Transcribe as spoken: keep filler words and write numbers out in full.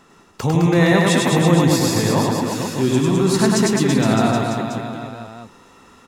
동네에 혹시 공원 있으세요? 요즘은 그 산책길이나